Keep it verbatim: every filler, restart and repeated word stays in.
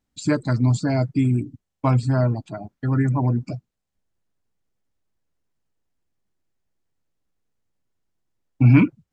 Secas, no sé a ti cuál sea la categoría favorita. Ujú.